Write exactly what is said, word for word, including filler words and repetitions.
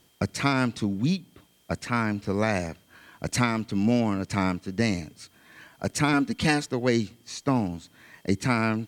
a time to weep, a time to laugh, a time to mourn, a time to dance, a time to cast away stones, a time